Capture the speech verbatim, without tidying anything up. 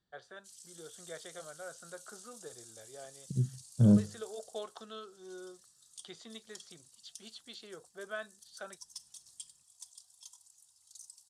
dersen biliyorsun gerçek Ömerler aslında Kızılderililer. Yani evet. Dolayısıyla o korkunu e, kesinlikle sil. Hiçbir hiçbir şey yok ve ben sana